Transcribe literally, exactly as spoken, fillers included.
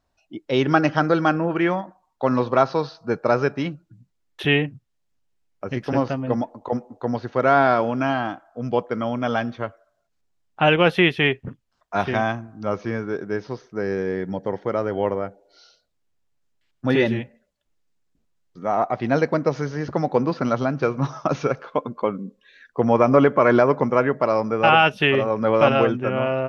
Y- e ir manejando el manubrio con los brazos detrás de ti, Sí, así como, exactamente. como, como, como si fuera una, un bote, no una lancha. Algo así, sí, sí, Ajá, así de, de esos de motor fuera de borda. Muy sí, sí. bien. A, a final de cuentas, así es como conducen las lanchas, ¿no? O sea, con, con- como dándole para el lado contrario para donde dar, Ah, para sí, donde dan para donde vuelta, ¿no?